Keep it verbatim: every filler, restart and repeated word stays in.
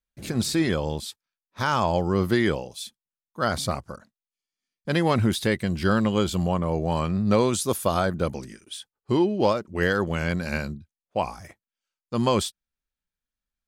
conceals, how reveals. Grasshopper. Anyone who's taken Journalism one oh one knows the five W's. Who, what, where, when, and why. The most